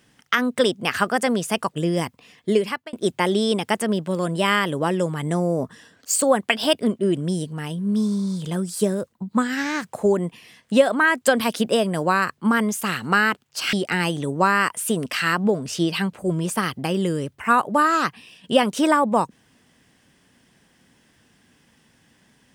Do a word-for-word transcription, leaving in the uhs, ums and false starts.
อังกฤษเนี่ยเขาก็จะมีไส้กรอกเลือดหรือถ้าเป็นอิตาลีเนี่ยก็จะมีโบโลญญาหรือว่าโรมาโนส่วนประเทศอื่นๆมีอีกไหมมีแล้วเยอะมากคุณเยอะมากจนแพรคิดเองนะว่ามันสามารถ จี ไอ หรือว่าสินค้าบ่งชี้ทางภูมิศาสตร์ได้เลยเพราะว่าอย่างที่เราบอก